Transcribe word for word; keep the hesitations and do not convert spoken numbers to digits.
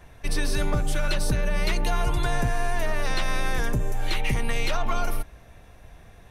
Bitches in my trailer say they ain't got a man, and they all brought a